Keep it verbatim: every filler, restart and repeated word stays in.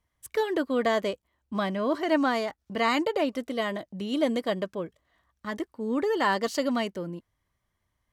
Discount കൂടാതെ മനോഹരമായ, branded ഐറ്റത്തിലാണ് deal എന്ന് കണ്ടപ്പോൾ അത് കൂടുതൽ ആകർഷകമായി തോന്നി.